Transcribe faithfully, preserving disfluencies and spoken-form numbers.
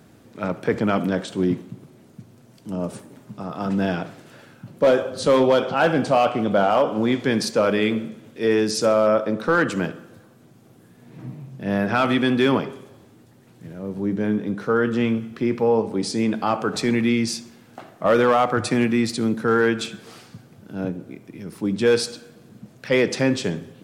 uh, picking up next week uh, uh, on that. But so what I've been talking about and we've been studying is uh, encouragement. And how have you been doing? You know, have we been encouraging people? Have we seen opportunities? Are there opportunities to encourage? Uh, if we just pay attention